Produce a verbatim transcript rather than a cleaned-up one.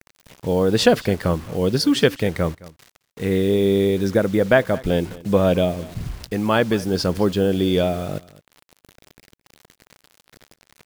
or the chef can't come, or the sous chef can't come. Uh, there's got to be a backup plan. But uh, in my business, unfortunately, uh,